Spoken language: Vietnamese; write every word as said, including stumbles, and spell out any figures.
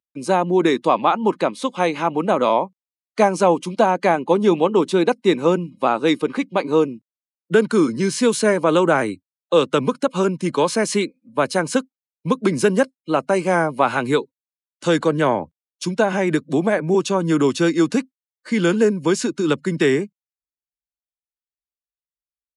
ra mua để thỏa mãn một cảm xúc hay ham muốn nào đó. Càng giàu chúng ta càng có nhiều món đồ chơi đắt tiền hơn và gây phấn khích mạnh hơn. Đơn cử như siêu xe và lâu đài, ở tầm mức thấp hơn thì có xe xịn và trang sức, mức bình dân nhất là tay ga và hàng hiệu. Thời còn nhỏ, chúng ta hay được bố mẹ mua cho nhiều đồ chơi yêu thích. Khi lớn lên với sự tự lập kinh tế,